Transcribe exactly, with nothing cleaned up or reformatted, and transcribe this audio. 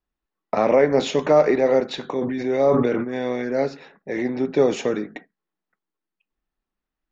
Arrain Azoka iragartzeko bideoa bermeoeraz egin dute osorik.